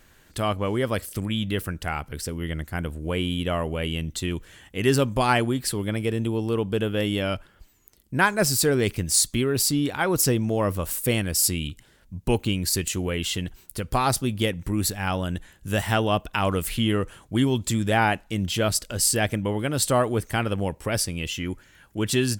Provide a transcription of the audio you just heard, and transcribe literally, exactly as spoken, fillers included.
talk about. We have like three different topics that we're going to kind of wade our way into. It is a bye week, so we're going to get into a little bit of a, uh, not necessarily a conspiracy, I would say more of a fantasy booking situation to possibly get Bruce Allen the hell up out of here. We will do that in just a second, but we're going to start with kind of the more pressing issue, which is